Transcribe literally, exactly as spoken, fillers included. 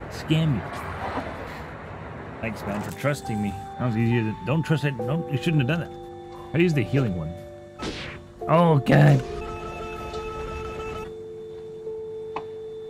Scam you. Thanks, man, for trusting me. That was easier than, don't trust it. Don't, you shouldn't have done that. I used the healing one. Oh, God.